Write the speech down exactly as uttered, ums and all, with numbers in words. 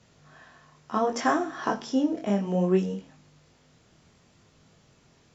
Altha Hakeem and Murry